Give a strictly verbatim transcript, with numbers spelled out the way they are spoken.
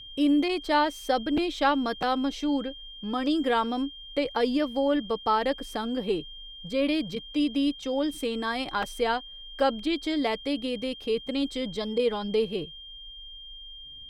इं'दे चा सभनें शा मता मश्हूर मणिग्रामम् ते अय्यवोल बपारक संघ हे, जेह्ड़े जित्ती दी चोल सेनाएं आसेआ कब्जे च लैते गेदे खेतरें च जंदे रौंह्‌दे हे।